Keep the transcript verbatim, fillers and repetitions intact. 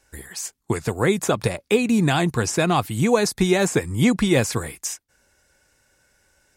With rates up to eighty-nine percent off U S P S and U P S rates.